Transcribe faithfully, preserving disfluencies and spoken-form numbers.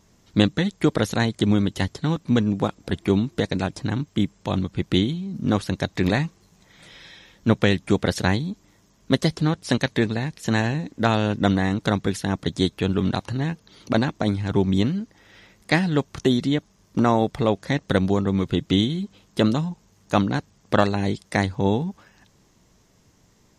មានពេលជួបប្រស្រ័យជាមួយម្ចាស់ឆ្នោតមិនវគ្គប្រជុំពាក់កណ្ដាលឆ្នាំពីរពាន់ยี่สิบสองនៅសង្កាត់ទ្រឿងឡាកនៅពេលជួបប្រស្រ័យម្ចាស់ឆ្នោតសង្កាត់ទ្រឿងឡាកស្នើដល់តំណាងក្រុមប្រឹក្សាប្រជាជនលំដាប់ថ្នាក់បណ្ដាបញ្ហារួមមានការលុបផ្ទៃរាបនៅផ្លូវខេត្តchínยี่สิบสองចំណុះកំណត់ប្រឡាយកាយហូ